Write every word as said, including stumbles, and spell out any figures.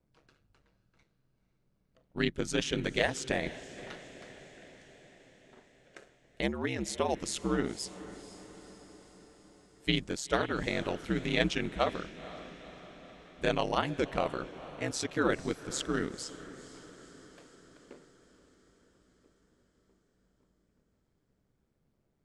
Reposition the gas tank and reinstall the screws. Feed the starter handle through the engine cover. Then align the cover and secure it with the screws.